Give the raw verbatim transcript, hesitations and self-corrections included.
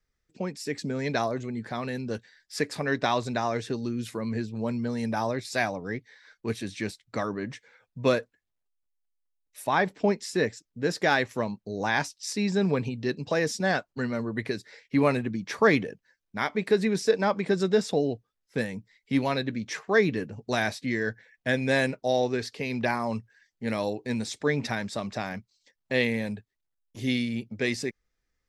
point six million dollars when you count in the six hundred thousand dollars he'll lose from his one million dollars salary, which is just garbage. But five point six, this guy from last season when he didn't play a snap, remember, because he wanted to be traded, not because he was sitting out because of this whole thing. He wanted to be traded last year. And then all this came down, you know, in the springtime sometime. And he basically